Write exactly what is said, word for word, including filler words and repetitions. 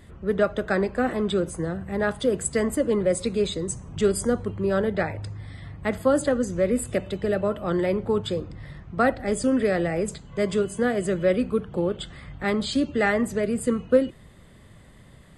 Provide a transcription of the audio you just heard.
with Doctor Kanika and Jyotsna, and after extensive investigations, Jyotsna put me on a diet. At first, I was very skeptical about online coaching, but I soon realized that Jyotsna is a very good coach and she plans very simple